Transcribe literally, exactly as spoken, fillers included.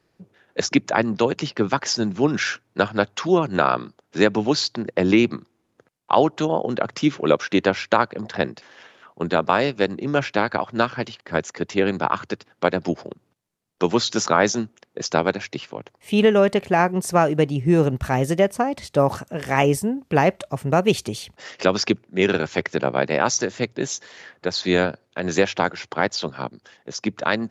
Es gibt einen deutlich gewachsenen Wunsch nach naturnahem, sehr bewussten Erleben. Outdoor- und Aktivurlaub steht da stark im Trend. Und dabei werden immer stärker auch Nachhaltigkeitskriterien beachtet bei der Buchung. Bewusstes Reisen ist dabei das Stichwort. Viele Leute klagen zwar über die höheren Preise derzeit, doch Reisen bleibt offenbar wichtig. Ich glaube, es gibt mehrere Effekte dabei. Der erste Effekt ist, dass wir eine sehr starke Spreizung haben. Es gibt einen